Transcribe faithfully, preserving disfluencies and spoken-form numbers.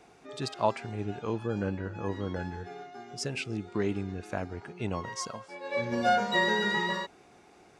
It just alternated over and under, over and under, essentially braiding the fabric in on itself.